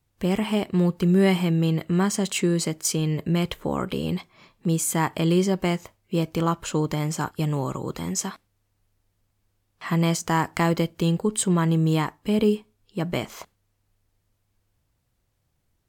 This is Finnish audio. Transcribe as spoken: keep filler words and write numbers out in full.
Perhe muutti myöhemmin Massachusettsin Medfordiin, missä Elizabeth vietti lapsuutensa ja nuoruutensa. Hänestä käytettiin kutsumanimiä Betty ja Beth.